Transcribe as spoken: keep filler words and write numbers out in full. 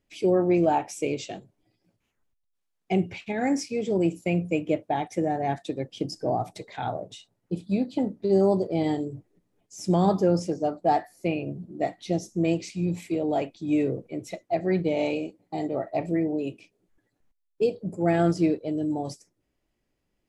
pure relaxation. And parents usually think they get back to that after their kids go off to college. If you can build in small doses of that thing that just makes you feel like you into every day and or every week, it grounds you in the most